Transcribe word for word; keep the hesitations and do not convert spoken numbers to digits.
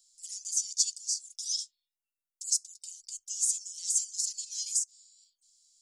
Grandes y chicos, ¿por qué? Pues porque lo que dicen y hacen los animales